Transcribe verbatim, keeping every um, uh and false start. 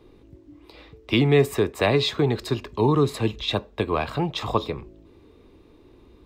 Тиймээс зайлшгүй нөхцөлд өөрөө сольж чаддаг байх нь чухал юм.